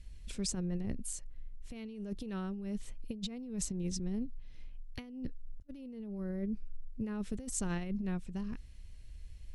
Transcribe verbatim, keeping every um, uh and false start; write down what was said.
for some minutes, Fanny looking on with ingenuous amusement, and putting in a word, now for this side, now for that.